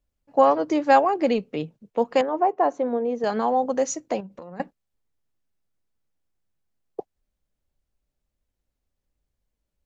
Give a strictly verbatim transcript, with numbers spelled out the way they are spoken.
quando tiver uma gripe, porque não vai estar se imunizando ao longo desse tempo, né?